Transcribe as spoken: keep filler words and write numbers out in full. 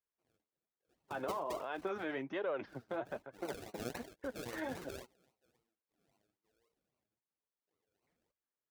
Ah, no, ah, entonces me mintieron.